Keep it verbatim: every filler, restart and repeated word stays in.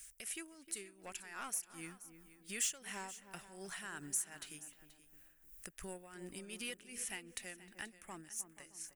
"If you will do what I ask you, you shall have a whole ham," said he. The poor one immediately thanked him and promised this.